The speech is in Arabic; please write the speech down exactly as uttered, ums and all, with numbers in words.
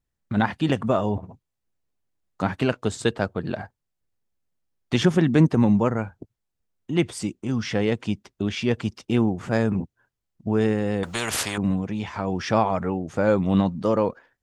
ما انا احكي لك بقى اهو. احكي لك قصتها كلها. تشوف البنت من بره، لبس ايه وشياكة وشياكة ايه وفاهم، وبرفيوم وريحة وشعر وفاهم ونضارة.